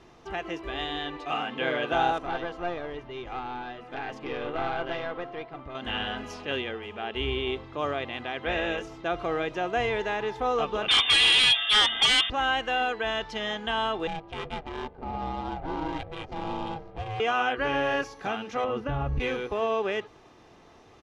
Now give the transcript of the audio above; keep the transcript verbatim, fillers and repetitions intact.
Path is bent. Under the fibrous layer is the eyes. Vascular layer with three components: ciliary body, choroid, and iris. The choroid's a layer that is full of blood. Apply the retina with the iris. Controls the pupil with